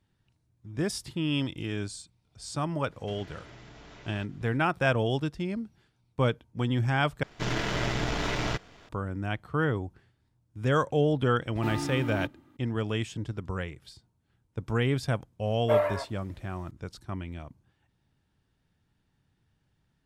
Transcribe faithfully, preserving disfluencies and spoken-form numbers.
This team is somewhat older, and they're not that old a team, but when you have and that crew, they're older, and when I say that, in relation to the Braves. The Braves have all of this young talent that's coming up.